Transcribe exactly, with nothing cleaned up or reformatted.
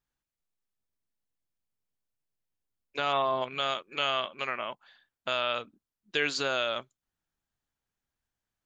No, no, no, no, no, no. Uh, there's a